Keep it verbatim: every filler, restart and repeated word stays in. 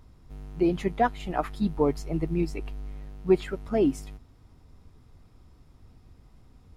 The introduction of keyboards in the music, which replaced